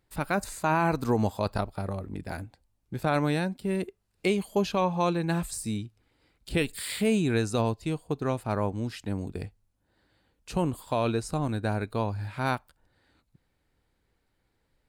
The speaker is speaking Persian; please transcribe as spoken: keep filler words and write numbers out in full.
فقط فرد رو مخاطب قرار میدن. میفرمایند که ای خوشا حال نفسی که خیر ذاتی خود را فراموش نموده، چون خالصان درگاه حق